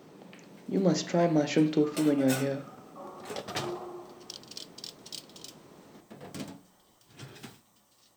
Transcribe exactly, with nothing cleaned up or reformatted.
YOU must Try Mushroom Tofu when YOU Are here